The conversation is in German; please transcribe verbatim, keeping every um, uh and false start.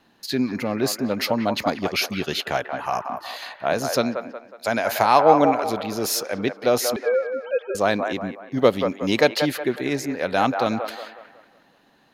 und Journalisten dann schon manchmal ihre Schwierigkeiten haben. Da ist es dann seine Erfahrungen, also dieses Ermittlers, seien eben überwiegend negativ gewesen. Er lernt dann